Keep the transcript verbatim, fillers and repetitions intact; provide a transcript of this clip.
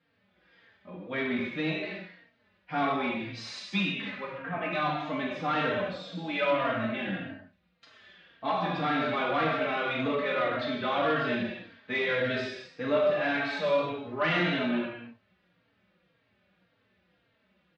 The way we think, how we speak, what's coming out from inside of us, who we are in the inner. Oftentimes, my wife and I, we look at our two daughters, and they are just, they love to act so random and